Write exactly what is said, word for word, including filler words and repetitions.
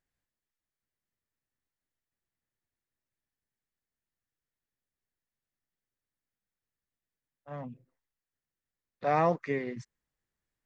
Ah, ah, ok.